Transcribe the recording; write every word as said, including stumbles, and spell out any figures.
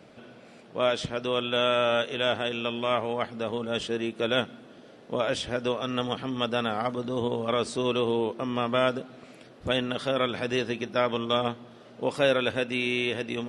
وأشهد أن لا إله إلا الله وحده لا شريك له وأشهد أن محمدًا عبده ورسوله أما بعد فإن خير الحديث كتاب الله وخير الهدي هدي